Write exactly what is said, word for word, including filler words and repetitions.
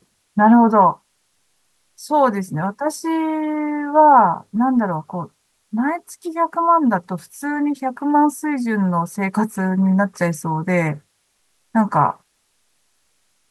なるほど。そうですね。私は、なんだろう、こう、毎月ひゃくまんだと普通にひゃくまん水準の生活になっちゃいそうで、なんか、